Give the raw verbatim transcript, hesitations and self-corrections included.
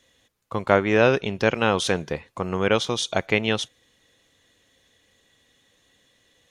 Con cavidad interna ausente, con numerosos aquenios